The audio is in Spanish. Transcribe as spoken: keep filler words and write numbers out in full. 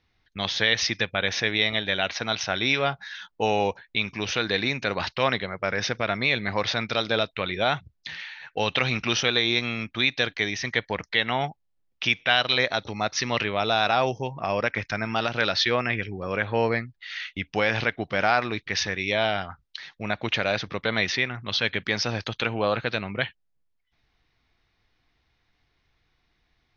No sé si te parece bien el del Arsenal Saliba o incluso el del Inter Bastoni, que me parece para mí el mejor central de la actualidad. Otros incluso leí en Twitter que dicen que por qué no quitarle a tu máximo rival a Araujo, ahora que están en malas relaciones y el jugador es joven y puedes recuperarlo y que sería una cucharada de su propia medicina. No sé, ¿qué piensas de estos tres jugadores que te nombré?